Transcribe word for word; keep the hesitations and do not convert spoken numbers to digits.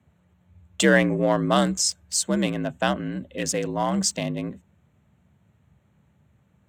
During warm months, swimming in the fountain is a long-standing